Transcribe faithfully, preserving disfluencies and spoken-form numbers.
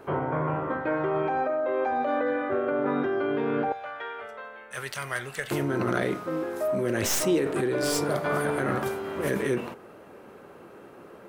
Every time I look at him and when I when I see it, it is uh, I, I don't know it. it